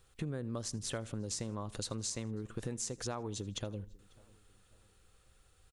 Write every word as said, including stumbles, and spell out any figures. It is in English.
Two men mustn't start from the same office on the same route within six hours of each other.